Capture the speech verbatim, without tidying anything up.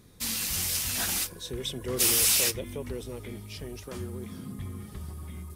So here's some dirt in there, so that filter has not been changed regularly.